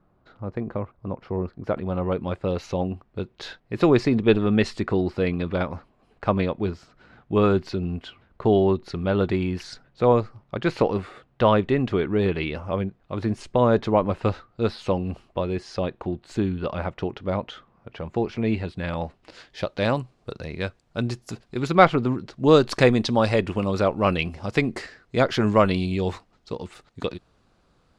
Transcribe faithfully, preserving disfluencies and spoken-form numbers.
I think. I'm not sure exactly when I wrote my first song, but it's always seemed a bit of a mystical thing about coming up with words and chords and melodies. So I just sort of dived into it, really. I mean, I was inspired to write my first song by this site called Zoo that I have talked about, which unfortunately has now shut down, but there you go. And it, it was a matter of the, the words came into my head when I was out running. I think the action of running, you're sort of, you've got